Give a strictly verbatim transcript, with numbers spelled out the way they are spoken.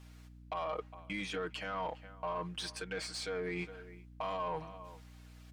uh, use your account um, just to necessarily um,